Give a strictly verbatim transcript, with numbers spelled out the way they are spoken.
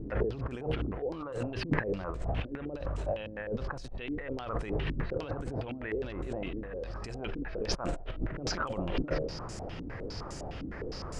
runtii laga in isku taagnaado sida male dadka shisheeye ee maartay shaqada hadda Soomaaliya inay inay siyaasadda ka shaqeystaan kan iska qaban